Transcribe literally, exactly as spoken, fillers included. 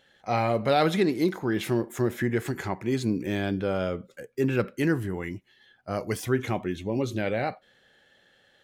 Uh, but I was getting inquiries from from a few different companies, and and uh, ended up interviewing uh, with three companies. One was NetApp.